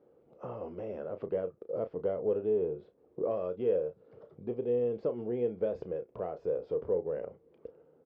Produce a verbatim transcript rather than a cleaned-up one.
Oh man, I forgot. I forgot what it is. Uh, yeah, dividend, something reinvestment process or program.